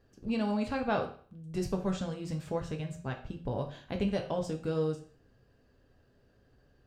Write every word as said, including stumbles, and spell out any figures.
you know, when we talk about disproportionately using force against Black people, I think that also goes